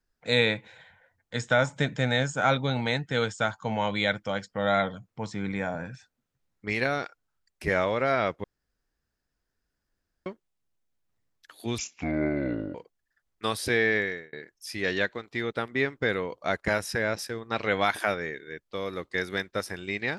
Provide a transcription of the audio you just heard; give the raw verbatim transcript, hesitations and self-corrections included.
Eh, ¿estás, te- tenés algo en mente o estás como abierto a explorar posibilidades? Mira que ahora, pues, justo, no sé si allá contigo también, pero acá se hace una rebaja de, de todo lo que es ventas en línea.